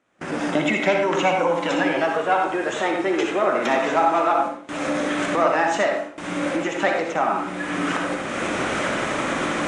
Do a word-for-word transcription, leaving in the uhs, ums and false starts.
Don't you take no chocolate off to me, you know, because I can do the same thing as well, you know, because I'm well, well, that's it. You just take your time.